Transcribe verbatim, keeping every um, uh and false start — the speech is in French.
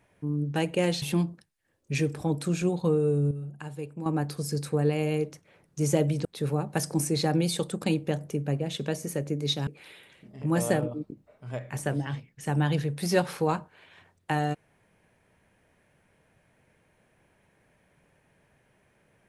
Bagage, je prends toujours euh, avec moi ma trousse de toilette, des habits, tu vois, parce qu'on sait jamais, surtout quand ils perdent tes bagages. Je sais pas si ça t'est déjà arrivé. Moi, ça, m- Euh, ouais. ah, ça m'arrive, ça m'est arrivé plusieurs fois.